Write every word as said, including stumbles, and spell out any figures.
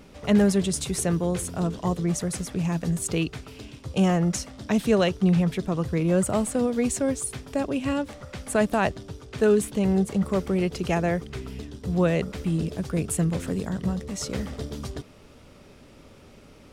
And those are just two symbols of all the resources we have in the state. And I feel like New Hampshire Public Radio is also a resource that we have. So I thought those things incorporated together would be a great symbol for the Art Mug this year.